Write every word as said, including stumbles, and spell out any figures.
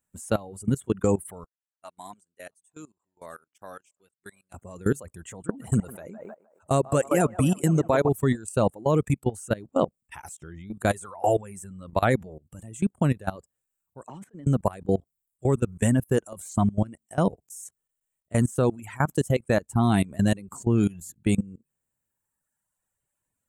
themselves, and this would go for uh, moms and dads too, who are charged with bringing up others, like their children, in the faith. Uh, but yeah, be in the Bible for yourself. A lot of people say, well, Pastor, you guys are always in the Bible. But as you pointed out, we're often in the Bible for the benefit of someone else. And so we have to take that time, and that includes being